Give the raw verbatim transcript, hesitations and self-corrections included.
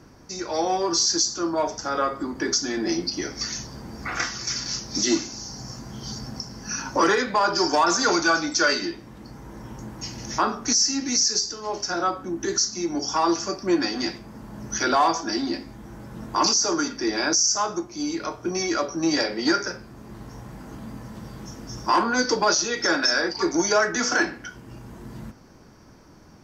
किसी और system of therapeutics ने नहीं किया जी। और एक बात जो वाज़ेह हो जानी चाहिए, हम किसी भी सिस्टम ऑफ थेराप्यूटिक्स की मुखालफत में नहीं है, खिलाफ नहीं है। हम समझते हैं सब की अपनी अपनी अहमियत है। हमने तो बस ये कहना है कि वी आर डिफरेंट।